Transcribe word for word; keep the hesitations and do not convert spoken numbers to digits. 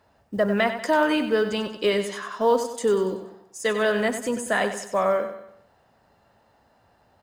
The Macaulay Building is host to several nesting sites for